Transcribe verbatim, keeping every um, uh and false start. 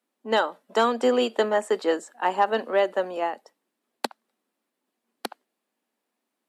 No, don't delete the messages. I haven't read them yet.